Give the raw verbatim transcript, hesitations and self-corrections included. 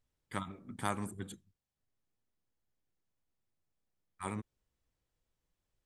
Kar, karnımız acıktı.